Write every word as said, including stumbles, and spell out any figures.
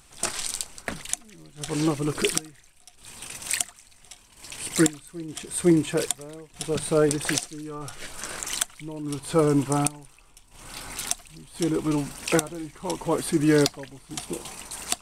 Let's have another look at the spring swing, ch swing check valve. As I say, this is the uh, non-return valve. You see a little bit of, I don't, you can't quite see the air bubble, so it's not